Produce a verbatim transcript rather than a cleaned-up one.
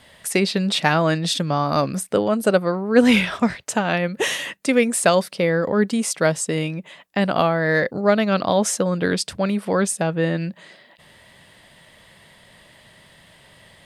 relaxation challenged moms, the ones that have a really hard time doing self-care or de-stressing and are running on all cylinders twenty-four seven.